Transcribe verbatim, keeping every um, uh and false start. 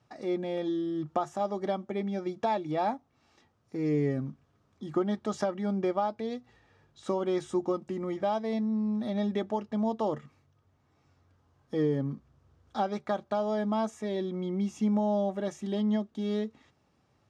en el pasado Gran Premio de Italia, eh, y con esto se abrió un debate sobre su continuidad en, en el deporte motor. Eh, ha descartado además el mismísimo brasileño que